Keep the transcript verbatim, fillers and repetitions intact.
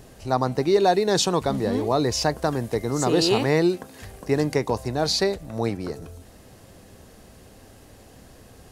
La mantequilla y la harina, eso no cambia. Uh-huh. Igual exactamente que en una ¿Sí? bechamel, tienen que cocinarse muy bien.